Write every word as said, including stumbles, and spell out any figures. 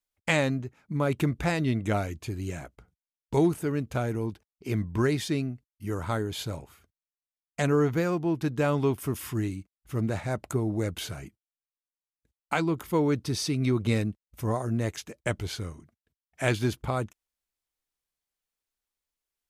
and my companion guide to the app. Both are entitled Embracing Your Higher Self and are available to download for free from the Hapco website. I look forward to seeing you again for our next episode. As this podcast